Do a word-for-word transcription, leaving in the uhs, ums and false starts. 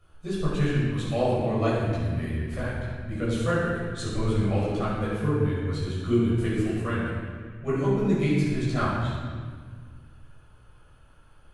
This partition was all the more likely to be made, in fact, because Frederick, supposing all the time that Ferdinand was his good and faithful friend, would open the gates of his towns